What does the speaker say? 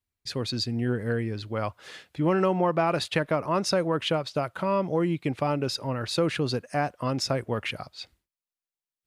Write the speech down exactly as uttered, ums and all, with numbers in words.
resources in your area as well. If you want to know more about us, check out onsite workshops dot com, or you can find us on our socials at, at onsite workshops.